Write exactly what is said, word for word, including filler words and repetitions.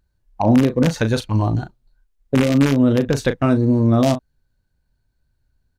அவங்களே கூட சஜஸ்ட் பண்ணுவாங்க. இது வந்து உங்கள் லேட்டஸ்ட் டெக்னாலஜினால